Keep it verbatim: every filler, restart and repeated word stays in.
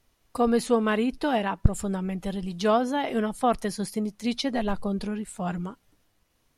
Come suo marito era profondamente religiosa e una forte sostenitrice della Controriforma.